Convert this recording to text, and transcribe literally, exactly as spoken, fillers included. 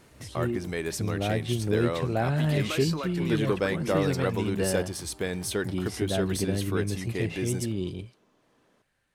ARK has made a similar change to their own application. Digital bank darling Revolut is set to suspend certain crypto services for its U K business.